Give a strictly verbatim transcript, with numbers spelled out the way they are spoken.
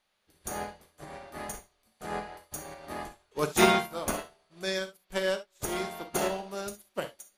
Well, she's a man's pet, she's a woman's friend.